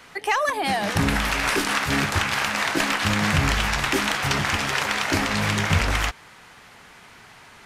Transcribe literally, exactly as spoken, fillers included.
Callahan.